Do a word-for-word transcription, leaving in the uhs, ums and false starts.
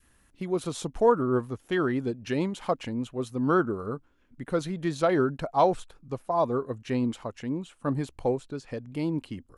He was a supporter of the theory that James Hutchings was the murderer because he desired to oust the father of James Hutchings from his post as head gamekeeper.